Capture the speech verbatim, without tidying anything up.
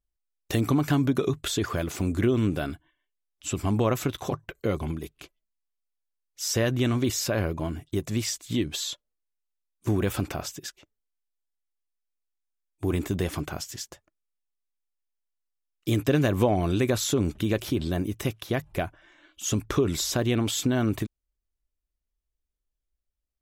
Tänk om man kan bygga upp sig själv från grunden så att man bara för ett kort ögonblick, sedd genom vissa ögon i ett visst ljus, vore fantastisk. Vore inte det fantastiskt? Inte den där vanliga sunkiga killen i täckjacka som pulsar genom snön till